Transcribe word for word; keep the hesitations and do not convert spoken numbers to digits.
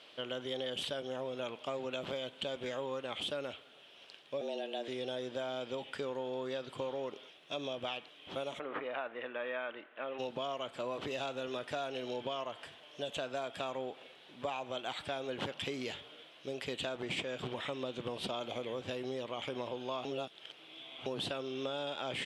الذين يستمعون القول فيتبعون أحسنه ومن الذين إذا ذكروا يذكرون. أما بعد، فنحن في هذه الليالي المباركة وفي هذا المكان المبارك نتذاكر بعض الأحكام الفقهية من كتاب الشيخ محمد بن صالح العثيمين رحمه الله، مسمى